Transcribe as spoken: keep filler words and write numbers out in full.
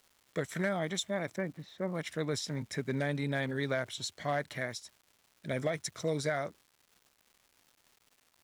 But for now, I just want to thank you so much for listening to the ninety-nine Relapses podcast. And I'd like to close out